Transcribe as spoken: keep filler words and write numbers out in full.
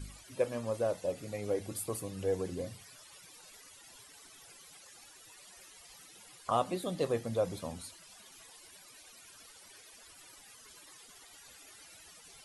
करने में मजा आता है कि नहीं भाई कुछ तो सुन रहे, बढ़िया। आप भी सुनते भाई पंजाबी सॉन्ग्स?